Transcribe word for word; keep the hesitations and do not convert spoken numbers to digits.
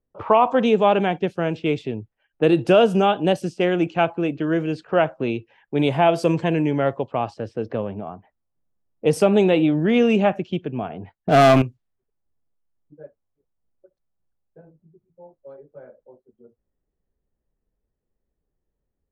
property of automatic differentiation that it does not necessarily calculate derivatives correctly when you have some kind of numerical process that's going on. It's something that you really have to keep in mind. Um,